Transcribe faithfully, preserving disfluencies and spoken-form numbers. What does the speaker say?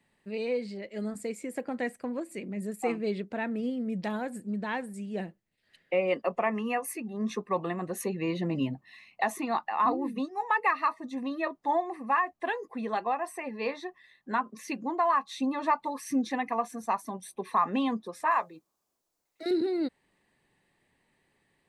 Veja, eu não sei se isso acontece com você, mas a Hã. cerveja pra mim me dá az me dá azia. Eh, pra mim é o seguinte o problema da cerveja menina, assim ó, a o Hum. vinho uma garrafa de vinho eu tomo, vai tranquila, agora a cerveja, na segunda latinha eu já tô sentindo aquela sensação de estufamento, sabe? Uhum.